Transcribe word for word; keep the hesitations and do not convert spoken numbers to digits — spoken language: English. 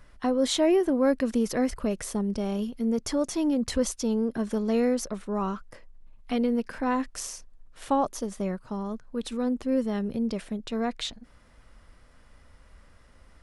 I will show you the work of these earthquakes someday, in the tilting and twisting of the layers of rock, and in the cracks, faults as they are called, which run through them in different directions.